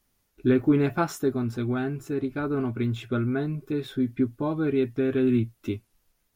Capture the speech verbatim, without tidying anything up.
Le cui nefaste conseguenze ricadono principalmente sui più poveri e derelitti.